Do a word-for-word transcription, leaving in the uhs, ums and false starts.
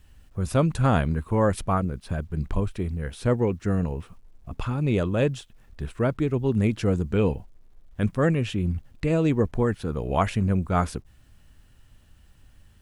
For some time, the correspondents had been posting in their several journals upon the alleged disreputable nature of the bill, and furnishing daily reports of the Washington gossip.